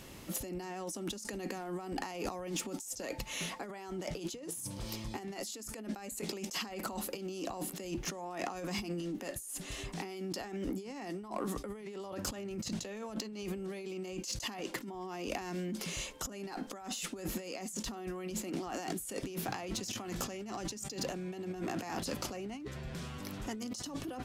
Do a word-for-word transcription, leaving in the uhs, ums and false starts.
of their nails, I'm just going to go and run a orange wood stick around the edges, and that's just going to basically take off any of the dry overhanging bits. And um, yeah, not really a lot of cleaning to do. I didn't even really need to take my um, clean up brush with the acetone or anything like that and sit there for ages trying to clean it. I just did a minimum amount of cleaning. And then to top it up,